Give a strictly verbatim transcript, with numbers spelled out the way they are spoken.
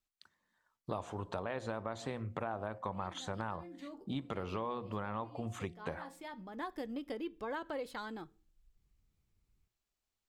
La fortalesa va ser emprada com a arsenal i presó durant el conflicte.